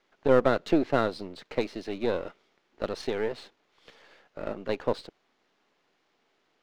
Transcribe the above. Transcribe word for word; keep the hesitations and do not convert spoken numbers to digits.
There are about two thousand cases a year that are serious. Um, they cost